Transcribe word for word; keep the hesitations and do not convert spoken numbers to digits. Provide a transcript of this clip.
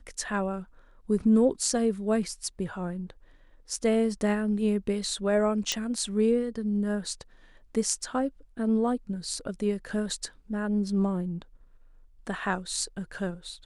tower, with naught save wastes behind, stares down the abyss whereon chance reared and nursed this type and likeness of the accursed man's mind, the house accursed.